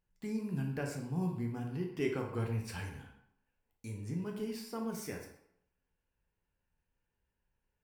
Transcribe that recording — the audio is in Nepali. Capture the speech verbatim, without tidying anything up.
तीन घन्टासम्म विमानले टेकअफ गर्ने छैन। इन्जिनमा केही समस्या छ।